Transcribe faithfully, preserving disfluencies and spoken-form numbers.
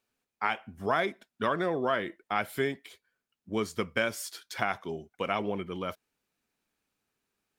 I Wright, Darnell Wright, I think was the best tackle, but I wanted the left.